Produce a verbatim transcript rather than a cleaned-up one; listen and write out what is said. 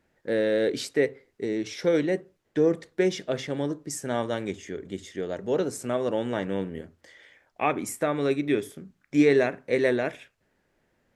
Ee, işte e, şöyle dört beş aşamalık bir sınavdan geçiyor, geçiriyorlar. Bu arada sınavlar online olmuyor. Abi İstanbul'a gidiyorsun. Diyeler, eleler.